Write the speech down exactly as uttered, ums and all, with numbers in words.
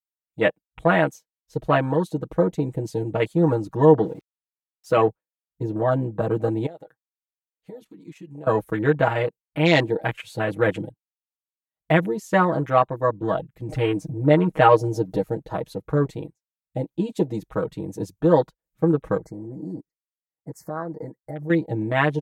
Yet plants supply most of the protein consumed by humans globally. So, is one better than the other? Here's what you should know for your diet and your exercise regimen. Every cell and drop of our blood contains many thousands of different types of proteins, and each of these proteins is built from the protein we eat. It's found in every imaginable